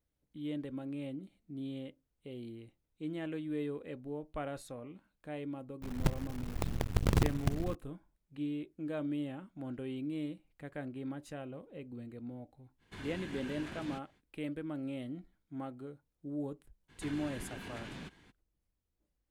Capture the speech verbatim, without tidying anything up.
yiende mang'eny nie iye. Inyalo yueyo e bwo parasol ka imadho gimoro mamit. Tem wuotho gi ngamia mondo ing'e kaka ngima chalo e gwenge moko. Diani bende en kama kembe mang'eny mag wuoth timoe safar.